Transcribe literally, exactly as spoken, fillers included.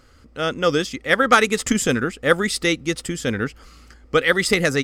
uh, know this. Everybody gets two senators. Every state gets two senators. But every state has a